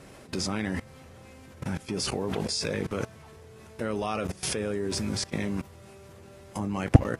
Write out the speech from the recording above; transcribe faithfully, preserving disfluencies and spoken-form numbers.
designer. It feels horrible to say, but there are a lot of failures in this game on my part.